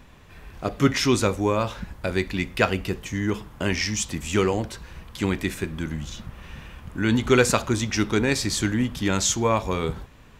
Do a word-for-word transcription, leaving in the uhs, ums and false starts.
a peu de choses à voir avec les caricatures injustes et violentes qui ont été faites de lui. Le Nicolas Sarkozy que je connais, c'est celui qui un soir euh,